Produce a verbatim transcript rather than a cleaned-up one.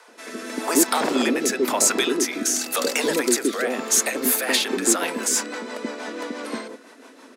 With unlimited possibilities for innovative brands and fashion designers.